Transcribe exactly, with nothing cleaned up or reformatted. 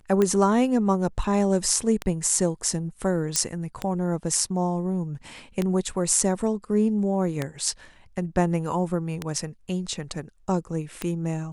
I was lying among a pile of sleeping silks and furs in the corner of a small room in which were several green warriors, and bending over me was an ancient and ugly female.